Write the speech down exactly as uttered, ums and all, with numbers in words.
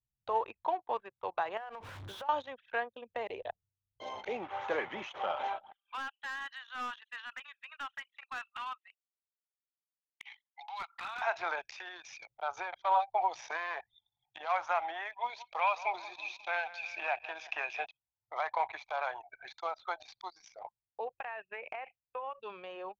cantor e compositor baiano Jorge Franklin Pereira. Entrevista. Boa tarde, Jorge. Seja bem-vindo ao cento e cinco às doze. Boa tarde, Letícia. Prazer falar com você. E aos amigos próximos e distantes e aqueles que a gente vai conquistar ainda. Estou à sua disposição. O prazer é todo meu.